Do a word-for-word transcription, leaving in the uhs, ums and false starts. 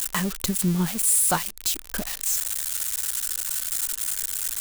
Out of my sight, you curse.